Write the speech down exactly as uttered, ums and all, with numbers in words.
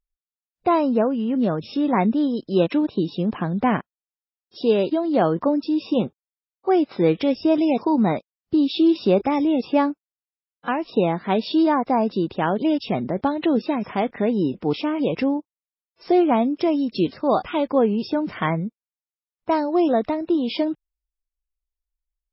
但由于纽西兰地野猪体型庞大，且拥有攻击性，为此这些猎户们必须携带猎枪，而且还需要在几条猎犬的帮助下才可以捕杀野猪。虽然这一举措太过于凶残，但为了当地生